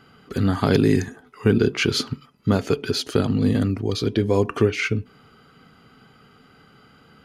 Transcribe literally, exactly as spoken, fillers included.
in a highly religious Methodist family and was a devout Christian.